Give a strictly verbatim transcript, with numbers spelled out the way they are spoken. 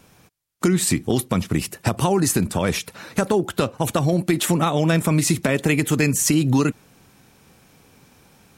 Grüß Sie, Ostbahn spricht. Herr Paul ist enttäuscht. Herr Doktor, auf der Homepage von A-Online vermisse ich Beiträge zu den Seegurken.